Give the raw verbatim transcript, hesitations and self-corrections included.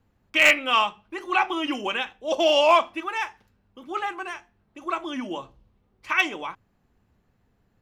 เก่งเหรอนี่กูรับมืออยู่เนี่ยโอ้โหจริงปะเนี่ยมึงพูดเล่นปะเนี่ยนี่กูรับมืออยู่อ่ะใช่เหรอวะ